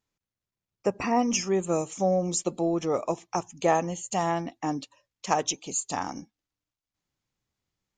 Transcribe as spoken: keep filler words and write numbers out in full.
The Panj River forms the border of Afghanistan and Tajikistan.